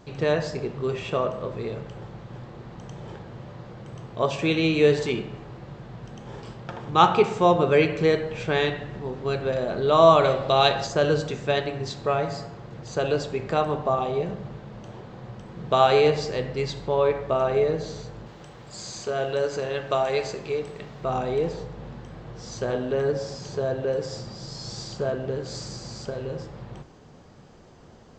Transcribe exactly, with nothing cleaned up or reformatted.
test, you can go short over here. Australia U S D. Market formed a very clear trend movement where a lot of buy sellers defending this price. Sellers become a buyer. Buyers at this point, buyers, sellers and buyers again, and buyers, sellers, sellers, sellers, sellers.